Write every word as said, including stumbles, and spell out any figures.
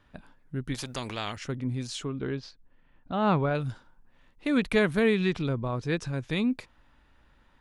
repeated Danglars, shrugging his shoulders. Ah, well, he would care very little about it, I think.